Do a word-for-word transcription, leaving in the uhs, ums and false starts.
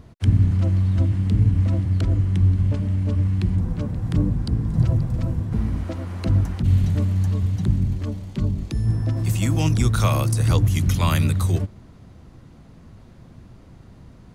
If you want your car to help you climb the course